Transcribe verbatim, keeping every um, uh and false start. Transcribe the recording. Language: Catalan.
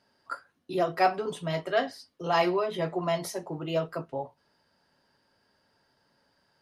I al cap d'uns metres, l'aigua ja comença a cobrir el capó.